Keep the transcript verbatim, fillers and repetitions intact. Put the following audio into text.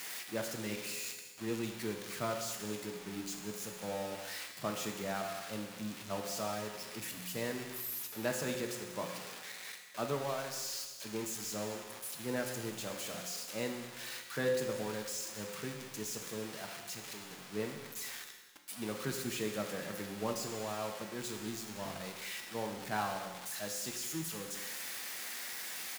You have to make really good cuts, really good reads with the ball, punch a gap, and beat help side if you can. And that's how you get to the bucket. Otherwise, against the zone, you're going to have to hit jump shots. And credit to the Hornets, they're pretty disciplined at protecting the rim. You know, Chris Boucher got there every once in a while, but there's a reason why Norman Powell has six free throws.